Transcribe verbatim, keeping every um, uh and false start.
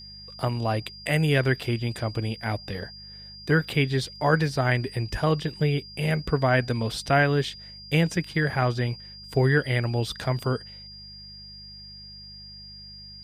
unlike any other caging company out there. Their cages are designed intelligently and provide the most stylish and secure housing for your animal's comfort